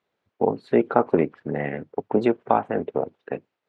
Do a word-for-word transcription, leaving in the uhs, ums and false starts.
降水確率ね、ろくじゅっパーセントだって。